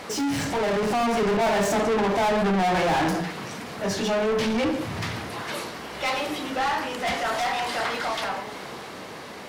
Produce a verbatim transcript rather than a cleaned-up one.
Pour la défense des droits à la santé mentale de Montréal. Est-ce que j'en ai oublié? Karine Philibert, les infirmières et infirmiers comptables.